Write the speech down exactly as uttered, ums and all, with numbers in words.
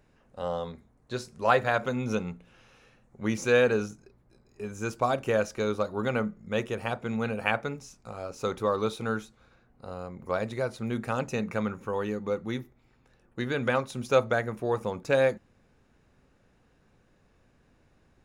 Um, just life happens, and we said as as this podcast goes, like we're gonna make it happen when it happens. Uh, so to our listeners, um, glad you got some new content coming for you. But we've we've been bouncing some stuff back and forth on tech.